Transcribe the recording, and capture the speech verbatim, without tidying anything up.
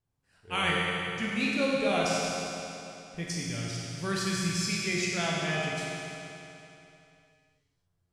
Alright, Dumiko Dust, Pixie Dust, versus the C J Stroud Magic.